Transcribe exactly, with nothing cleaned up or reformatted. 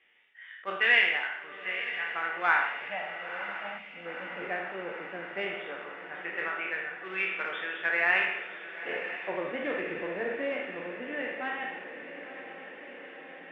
Pontevedra, pois é number one. Neste caso, en censo, nas temáticas de Tui, para os seus areais, o Concello que se converte no Concello de España